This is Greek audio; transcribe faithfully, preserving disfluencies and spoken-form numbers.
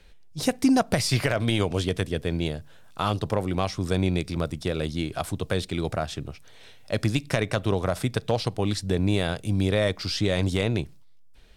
Γιατί να πέσει η γραμμή όμως για τέτοια ταινία, αν το πρόβλημά σου δεν είναι η κλιματική αλλαγή, αφού το παίζει και λίγο πράσινος? Επειδή καρικατουρογραφείται τόσο πολύ στην ταινία η μοιραία εξουσία εν γέννη?